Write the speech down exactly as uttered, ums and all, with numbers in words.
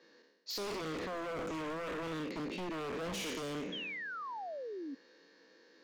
Sega co-wrote the award-winning computer adventure game